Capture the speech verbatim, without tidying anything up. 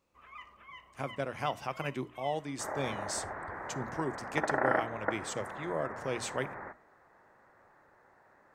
have better health? How can I do all these things to improve, to get to where I want to be? So if you are at a place right